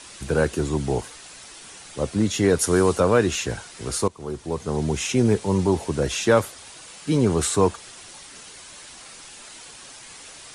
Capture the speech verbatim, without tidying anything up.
в драке зубов. В отличие от своего товарища, высокого и плотного мужчины, он был худощав и невысок,